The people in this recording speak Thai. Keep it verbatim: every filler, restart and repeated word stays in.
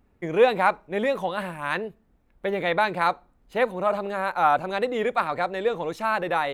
ถึงเรื่องครับในเรื่องของอาหารเป็นยังไงบ้างครับเชฟของเราทำงานทำงานได้ดีหรือเปล่าครับในเรื่องของรสชาติใด